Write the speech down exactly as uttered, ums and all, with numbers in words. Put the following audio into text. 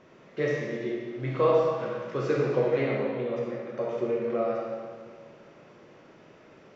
yes they did it because the person who complain about me was like a top student in class